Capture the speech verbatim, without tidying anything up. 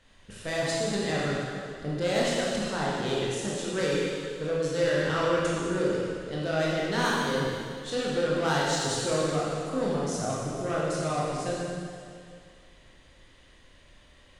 faster than ever, and dashed up to Highgate at such a rate that I was there an hour too early, and though I had not been, should have been obliged to stroll up to cool myself before I was at all present.